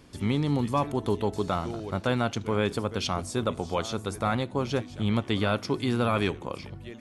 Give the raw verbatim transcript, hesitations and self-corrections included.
minimum dva puta u toku dana. Na taj način povećavate šanse da poboljšate stanje kože i imate jaču i zdraviju kožu.